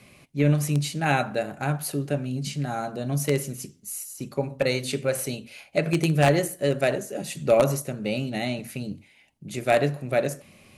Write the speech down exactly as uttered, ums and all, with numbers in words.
E eu não senti nada, absolutamente nada. Eu não sei assim se, se comprei, tipo assim. É porque tem várias, eh, várias, acho, doses também, né? Enfim, de várias, com várias.